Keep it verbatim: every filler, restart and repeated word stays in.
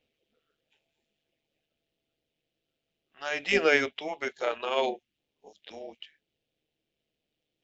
найди на ютубе канал вдудь